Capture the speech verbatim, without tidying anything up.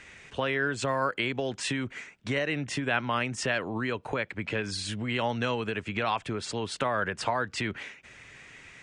players are able to get into that mindset real quick, because we all know that if you get off to a slow start, it's hard to